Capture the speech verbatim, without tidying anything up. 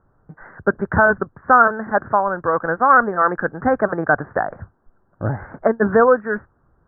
But because the son had fallen and broken his arm, the army couldn't take him, and he got to stay. Right. And the villagers